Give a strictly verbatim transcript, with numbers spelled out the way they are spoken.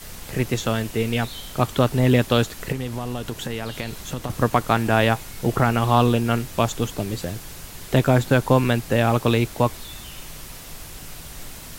kritisointiin ja kaksituhattaneljätoista Krimin valloituksen jälkeen sotapropagandaa ja Ukrainan hallinnon vastustamiseen. Tekaistuja kommentteja alkoi liikkua